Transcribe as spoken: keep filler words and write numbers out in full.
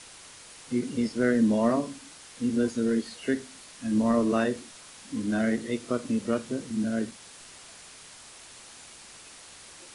He, he's very moral. He lives a very strict and moral life. He married Ekpatni Vrata. He married